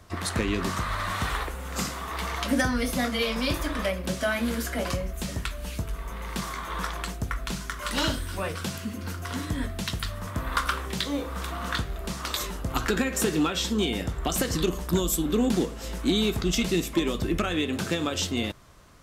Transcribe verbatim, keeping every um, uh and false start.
Пускай едут. Когда мы с Андреем вместе куда-нибудь, то они ускоряются. Ой. А какая, кстати, мощнее? Поставьте друг к носу к другу и включите вперед. И проверим, какая мощнее.